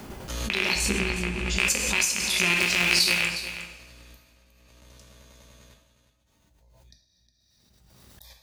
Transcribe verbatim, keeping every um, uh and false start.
de la cérémonie. Je ne sais pas si tu l'as déjà visualisé.